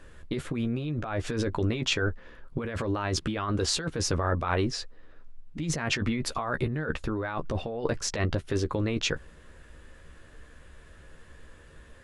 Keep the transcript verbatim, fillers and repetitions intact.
If we mean by physical nature whatever lies beyond the surface of our bodies, these attributes are inert throughout the whole extent of physical nature.